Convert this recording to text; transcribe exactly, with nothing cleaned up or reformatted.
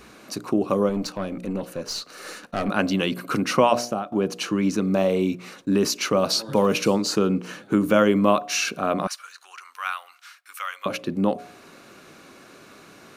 to call her own time in office. Um, and, you know, you can contrast that with Theresa May, Liz Truss, Boris Johnson, who very much, um, I suppose Gordon Brown, who very much did not